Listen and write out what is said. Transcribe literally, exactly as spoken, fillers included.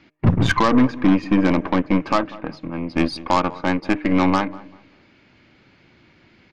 Describing species and appointing type specimens is part of scientific nomenclature.